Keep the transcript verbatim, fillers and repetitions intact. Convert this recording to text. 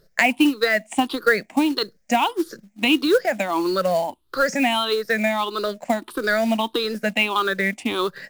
I think that's such a great point that dogs, they do have their own little personalities and their own little quirks and their own little things that they want to do too.